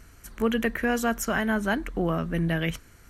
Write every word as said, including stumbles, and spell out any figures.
wurde der Cursor zu einer Sanduhr, wenn der Rechner